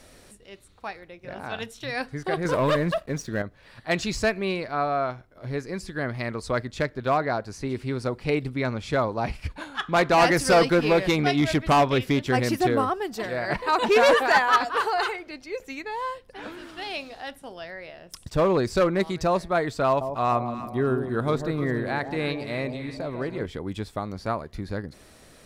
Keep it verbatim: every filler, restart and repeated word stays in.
It's quite ridiculous, yeah. but it's true. He's got his own in- Instagram. And she sent me uh, his Instagram handle so I could check the dog out to see if he was okay to be on the show. Like, my dog That's is so really good cute. looking like that you should probably feature like him too. Like, she's a momager. Yeah. How cute is that? Like, did you see that? That's the thing. That's hilarious. Totally. So, Nikki, tell us about yourself. Um, you're, you're hosting, you're acting, and you used to have a radio show. We just found this out like two seconds.